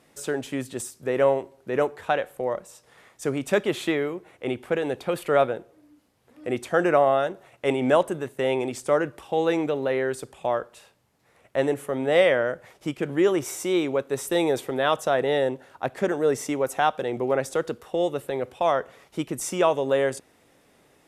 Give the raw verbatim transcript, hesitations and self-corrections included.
Certain shoes just, they don't, they don't cut it for us. So he took his shoe and he put it in the toaster oven and he turned it on and he melted the thing and he started pulling the layers apart. And then from there, he could really see what this thing is from the outside in. I couldn't really see what's happening, but when I start to pull the thing apart, he could see all the layers.